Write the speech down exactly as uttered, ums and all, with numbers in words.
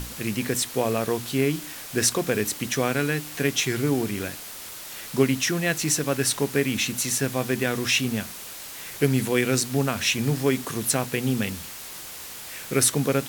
Ridică-ți poala rochiei, descopere-ți picioarele, treci râurile. Goliciunea ți se va descoperi și ți se va vedea rușinea. Îmi voi răzbuna și nu voi cruța pe nimeni. Răscumpărătorul